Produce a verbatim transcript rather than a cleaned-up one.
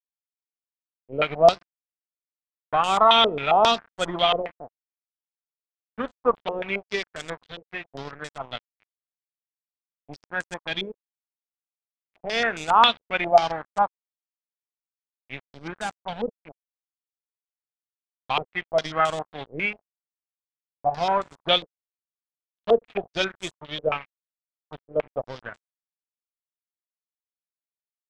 लगभग बारह लाख परिवारों को शुद्ध पानी के कनेक्शन से जोड़ने का लक्ष्य, इसमें से करीब छह लाख परिवारों तक ये सुविधा पहुंच चुकी। बाकी परिवारों को भी बहुत जल्द स्वच्छ जल की सुविधा उपलब्ध हो जाए।